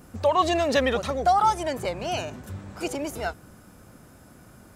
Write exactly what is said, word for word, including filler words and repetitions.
떨어지는 재미로 어, 타고 떨어지는 재미? 그게 재밌으면